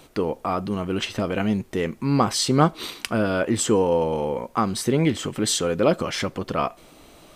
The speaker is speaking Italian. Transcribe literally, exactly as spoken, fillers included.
ad una velocità veramente massima, eh, il suo hamstring, il suo flessore della coscia, potrà